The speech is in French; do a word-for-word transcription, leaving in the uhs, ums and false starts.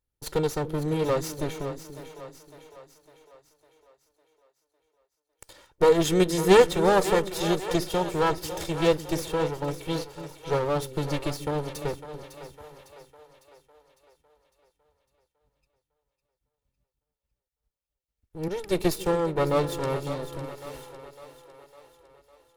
On se connaisse un peu mieux là, c'était chaud. Bah, je me disais, tu vois, on fait un petit jeu de questions, tu vois, un petit trivia de questions, genre un quiz, genre on se pose des questions vite fait. Juste des questions banales sur la vie et tout.